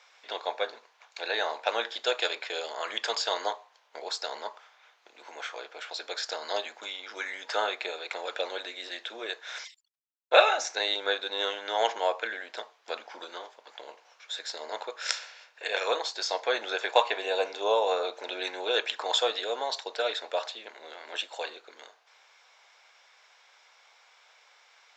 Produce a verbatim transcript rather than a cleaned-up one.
en campagne. Et là, il y a un Père Noël qui toque avec un lutin, c'est un nain. En gros, c'était un nain. Du coup, moi, je, pas, je pensais pas que c'était un nain. Et du coup, il jouait le lutin avec, avec un vrai Père Noël déguisé et tout. Et ah, il m'avait donné une orange, je me rappelle, le lutin. Enfin, du coup, le nain. Enfin, maintenant, je sais que c'est un nain, quoi. Et euh, ouais, non, c'était sympa. Il nous a fait croire qu'il y avait les rennes dehors, euh, qu'on devait les nourrir. Et puis, quand on sort, il dit oh mince, trop tard, ils sont partis. Moi, moi j'y croyais, comme.